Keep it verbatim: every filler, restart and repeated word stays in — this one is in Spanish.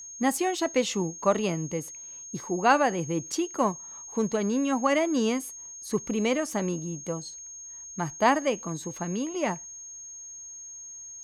Nació en Yapeyú, Corrientes, y jugaba desde chico junto a niños guaraníes sus primeros amiguitos. Más tarde, con su familia,